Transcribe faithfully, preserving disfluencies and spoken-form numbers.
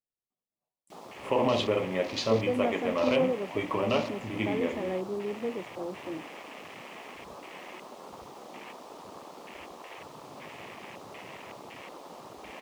Forma ezberdinak izan ditzaketen arren, ohikoenak biribilak.